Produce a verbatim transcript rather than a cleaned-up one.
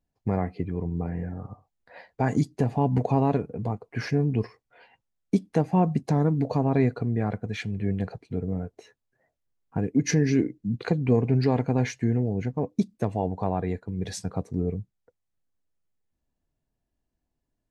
Merak ediyorum ben ya. Ben ilk defa bu kadar bak düşünün dur. İlk defa bir tane bu kadar yakın bir arkadaşım düğününe katılıyorum, evet. Hani üçüncü, kaç dördüncü arkadaş düğünüm olacak ama ilk defa bu kadar yakın birisine katılıyorum.